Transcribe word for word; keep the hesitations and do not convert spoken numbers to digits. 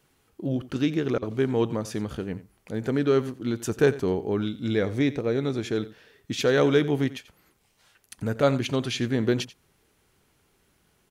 הוא טריגר להרבה מאוד מעשים אחרים. אני תמיד אוהב לצטט או, או להביא את הרעיון הזה של ישעיהו ליבוביץ', נתן בשנות ה-שבעים, בין